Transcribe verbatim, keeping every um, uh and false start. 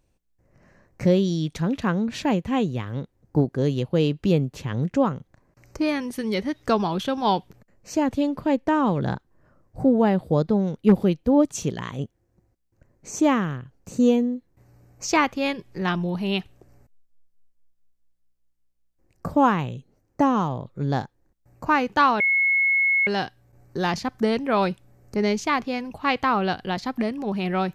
可以常常晒太阳，骨骼也会变强壮。Thúy Anh xin giải thích câu mẫu số một. 夏天快到了，户外活动又会多起来。夏天，夏天 là mùa hè. 快到了，快到了 là sắp đến rồi. Cho nên 夏天快到了 là sắp đến mùa hè rồi.